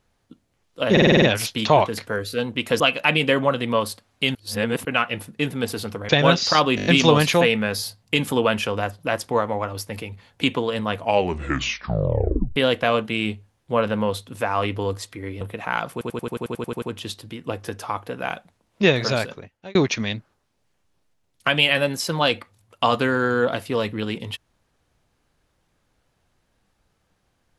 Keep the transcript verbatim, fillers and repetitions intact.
yeah, yeah, speak talk. with this person because, like, I mean, they're one of the most infamous, or not inf- infamous isn't the right famous, one, probably the most famous, influential. That's that's more more what I was thinking. People in like all of history. I feel like that would be one of the most valuable experience you could have, with, with, with, with, with, with, with just to be like to talk to that. Yeah, exactly. Person. I get what you mean. I mean, and then some like other, I feel like really interesting.